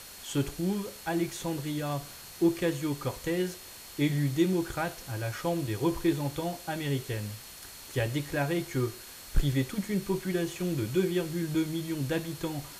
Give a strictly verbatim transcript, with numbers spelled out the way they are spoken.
se trouve Alexandria Ocasio-Cortez, élue démocrate à la Chambre des représentants américaine, qui a déclaré que priver toute une population de deux virgule deux millions d'habitants